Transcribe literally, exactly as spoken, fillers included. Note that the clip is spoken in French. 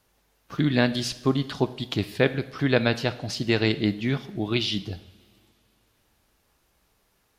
Plus l'indice polytropique est faible, plus la matière considérée est dure ou rigide.